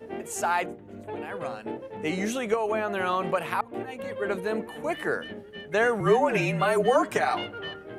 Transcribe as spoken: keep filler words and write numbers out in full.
It's side when I run. They usually go away on their own, but how can I get rid of them quicker? They're ruining my workout.